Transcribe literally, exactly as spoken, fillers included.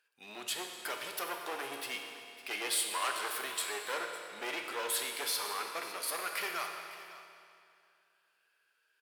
مجھے کبھی توقع نہیں تھی کہ یہ سمارٹ ریفریجریٹر میری گروسری کے سامان پر نظر رکھے گا۔